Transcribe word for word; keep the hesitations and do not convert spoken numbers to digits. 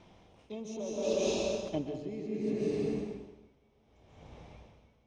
insects and diseases.